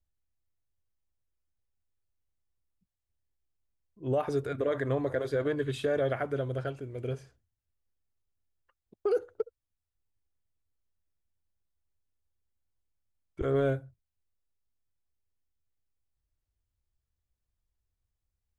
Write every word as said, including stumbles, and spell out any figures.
لحظة إدراك إن هم كانوا سايبيني في الشارع لحد لما دخلت المدرسة. تمام.